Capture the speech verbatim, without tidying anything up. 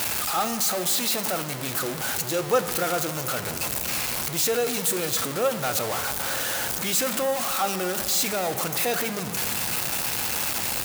आं सावस्रि सेन्टारनि बिलखौ जोबोद रागा जोंनो ओंखारदों। बिसोरो इन्सुरेन्सखौनो नाजावा। बिसोरथ' आंनो सिगाङाव खोन्थायाखैमोन।